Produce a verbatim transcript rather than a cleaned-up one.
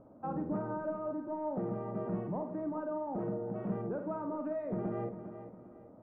Alors du poing, alors du pont, montrez-moi donc de quoi manger.